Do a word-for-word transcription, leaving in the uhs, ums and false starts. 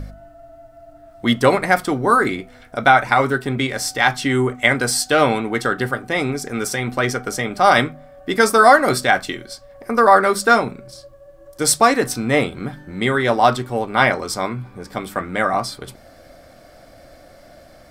We don't have to worry about how there can be a statue and a stone, which are different things, in the same place at the same time, because there are no statues, and there are no stones. Despite its name, Mereological Nihilism, this comes from meros, which